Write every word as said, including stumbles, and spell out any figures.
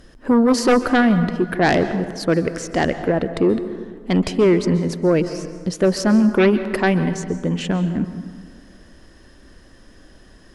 "Who was so kind?" he cried with a sort of ecstatic gratitude, and tears in his voice, as though some great kindness had been shown him.